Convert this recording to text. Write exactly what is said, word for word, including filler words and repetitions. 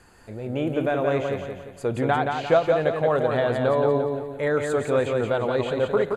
They need the ventilation. So do not shove it in a corner that has no air circulation or ventilation. They're pretty